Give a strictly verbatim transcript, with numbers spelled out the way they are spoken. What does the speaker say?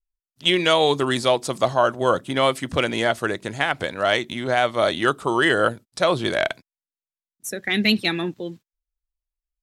you know the results of the hard work. You know, if you put in the effort, it can happen, right? You have uh, your career tells you that. So kind. Thank you. I'm humbled.